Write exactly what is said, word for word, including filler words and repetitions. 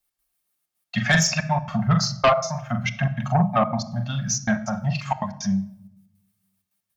Die Festlegung von Höchstpreisen für bestimmte Grundnahrungsmittel ist derzeit nicht vorgesehen.